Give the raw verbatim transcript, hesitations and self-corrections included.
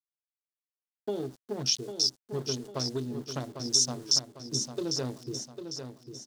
All Four Ships, written by William Trent and Sons in Philadelphia.